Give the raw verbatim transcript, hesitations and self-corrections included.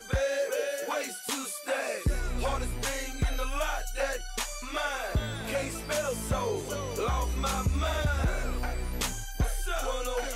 bad, waist two stack. Hardest thing in the lot, that mine. Can't spell so, lost my mind.